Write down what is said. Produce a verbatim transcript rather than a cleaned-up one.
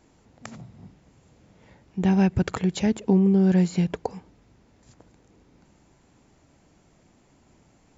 давай подключать умную розетку